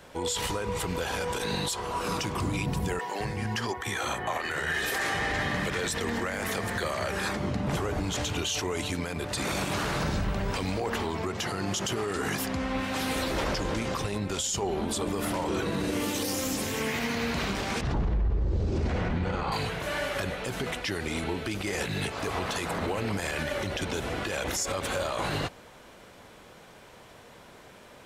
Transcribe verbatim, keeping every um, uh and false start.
fled from the heavens to create their own utopia on Earth. But as the wrath of God threatens to destroy humanity, a mortal returns to Earth to reclaim the souls of the fallen. Now, an epic journey will begin that will take one man into the depths of hell.